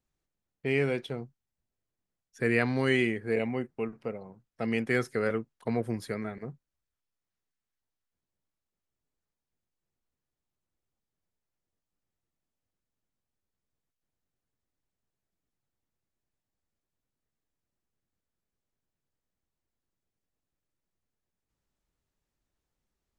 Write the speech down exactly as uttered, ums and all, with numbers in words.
Sí, de hecho, sería muy, sería muy cool, pero también tienes que ver cómo funciona, ¿no?